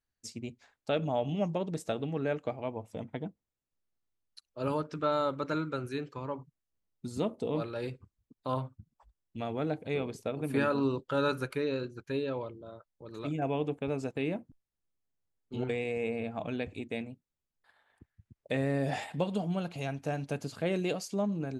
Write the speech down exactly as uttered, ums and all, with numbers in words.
سيدي. طيب ما هو عموما برضه بيستخدموا اللي هي الكهرباء، فاهم حاجة؟ ولا هو تبقى بدل البنزين كهرباء؟ بالظبط اه. ولا ايه؟ اه. ما بقول لك ايوه بيستخدم وفيها ال... القيادة الذكية الذاتية ولا ولا لا؟ فيها برضه كده ذاتية. مم. وهقول لك ايه تاني. آه برضه عموما لك يعني انت انت تتخيل ليه اصلا